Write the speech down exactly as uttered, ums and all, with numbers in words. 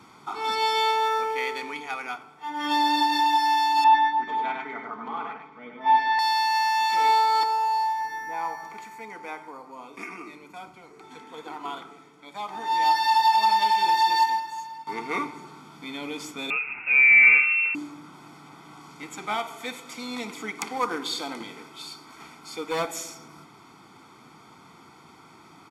Okay, then we have it up. Which is actually a harmonic, right? Okay. Now, put your finger back where it was, and without doing, to play the harmonic, and without hurting you, I want to measure this distance. Mm-hmm. We notice that it's about fifteen and three quarters centimeters. So that's